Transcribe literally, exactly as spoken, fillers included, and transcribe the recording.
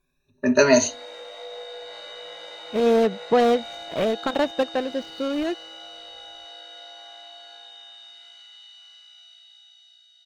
Cuéntame así. Eh, pues, eh, con respecto a los estudios,